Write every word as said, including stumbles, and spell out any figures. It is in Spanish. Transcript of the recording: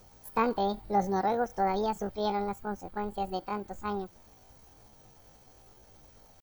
No obstante, los noruegos todavía sufrieron las consecuencias de tantos años.